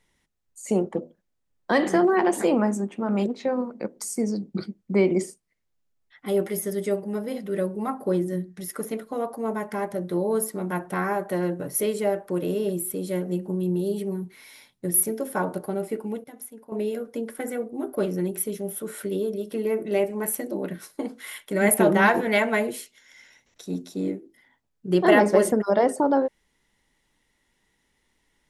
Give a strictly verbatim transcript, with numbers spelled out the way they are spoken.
Sinto. Antes eu não era assim, mas ultimamente eu, eu preciso deles. Aí eu preciso de alguma verdura, alguma coisa. Por isso que eu sempre coloco uma batata doce, uma batata, seja purê, seja legume mesmo. Eu sinto falta. Quando eu fico muito tempo sem comer, eu tenho que fazer alguma coisa, nem que seja um soufflé ali que le- leve uma cenoura. Que não é saudável, né? Mas que, que dê Ah, pra mas vai poder. cenoura é saudável.